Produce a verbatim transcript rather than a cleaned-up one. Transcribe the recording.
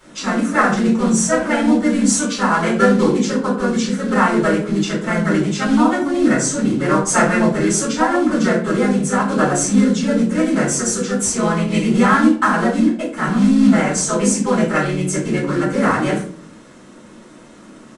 Ciali Fragili con Sanremo per il sociale dal dodici al quattordici febbraio dalle quindici e trenta alle diciannove con ingresso libero. Sanremo per il sociale è un progetto realizzato dalla sinergia di tre diverse associazioni, Meridiani, Aladdin e Canone Inverso, e si pone tra le iniziative collaterali